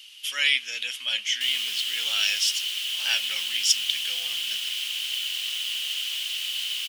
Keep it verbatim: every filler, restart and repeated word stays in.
Afraid that if my dream is realized, I'll have no reason to go on living.